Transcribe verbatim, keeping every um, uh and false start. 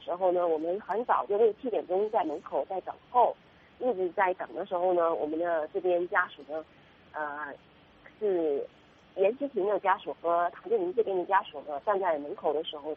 时候呢，我们很早就六七点钟在门口在等候，一直在等的时候呢，我们的这边家属呢，呃，是严诗婷的家属和唐建明这边的家属呢，站在门口的时候，